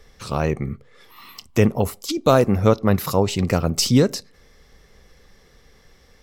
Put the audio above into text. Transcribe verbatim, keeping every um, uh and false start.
schreiben. Denn auf die beiden hört mein Frauchen garantiert